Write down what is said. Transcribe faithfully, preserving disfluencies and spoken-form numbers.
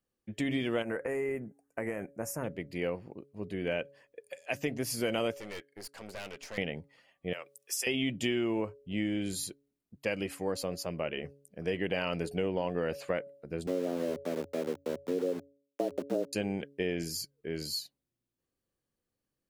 Duty to render aid. Again, that's not a big deal. We'll, we'll do that. I think this is another thing that is, comes down to training. You know, say you do use deadly force on somebody and they go down, there's no longer a threat. There's no longer a threat of deadly force needed. But the person is, is